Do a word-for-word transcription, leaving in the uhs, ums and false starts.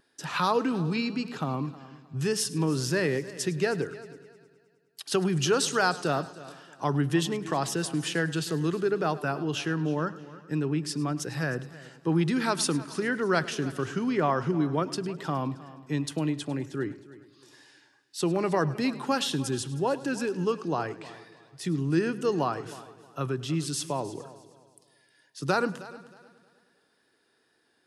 How do we become this mosaic together? So we've just wrapped up our revisioning process. We've shared just a little bit about that. We'll share more in the weeks and months ahead. But we do have some clear direction for who we are, who we want to become in twenty twenty-three. So one of our big questions is, what does it look like to live the life of a Jesus follower? So that